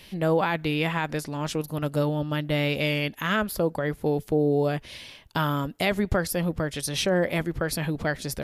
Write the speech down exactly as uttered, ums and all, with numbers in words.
no idea how this launch was going to go on Monday. And I'm so grateful for um, every person who purchased a shirt, every person who purchased a